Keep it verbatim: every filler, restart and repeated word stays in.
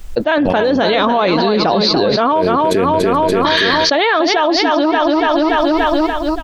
但反正闪电狼后来也就是消失了，然后然后然后然后然后闪电狼消失之后，